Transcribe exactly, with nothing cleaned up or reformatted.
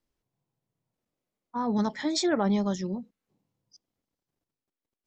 아, 워낙 편식을 많이 해가지고.